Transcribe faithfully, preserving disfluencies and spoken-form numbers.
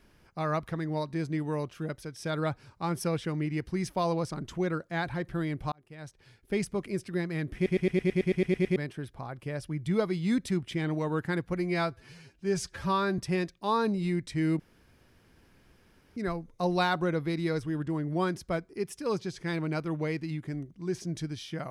our upcoming Walt Disney World trips, et cetera, on social media. Please follow us on Twitter at Hyperion Podcast, Facebook, Instagram, and Adventures Podcast. We do have a YouTube channel where we're kind of putting out this content on YouTube. You know, elaborate a video as we were doing once, but it still is just kind of another way that you can listen to the show.